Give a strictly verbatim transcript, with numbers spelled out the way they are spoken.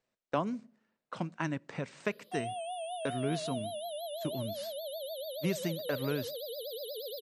dann kommt eine perfekte Erlösung zu uns. Wir sind erlöst.